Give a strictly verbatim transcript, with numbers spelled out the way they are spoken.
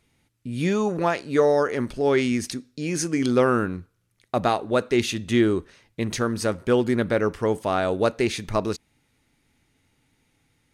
You want your employees to easily learn about what they should do in terms of building a better profile, what they should publish.